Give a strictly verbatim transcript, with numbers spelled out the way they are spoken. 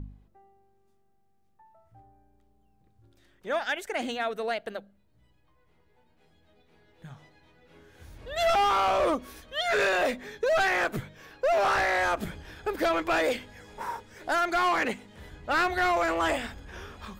You know what? I'm just gonna hang out with the lamp in the... No. No! Lamp! Lamp! I'm coming, buddy! I'm going! I'm going, lamp! Oh,